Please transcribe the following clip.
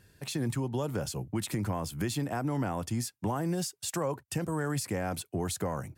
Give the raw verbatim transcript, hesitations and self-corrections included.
into a blood vessel, which can cause vision abnormalities, blindness, stroke, temporary scabs, or scarring.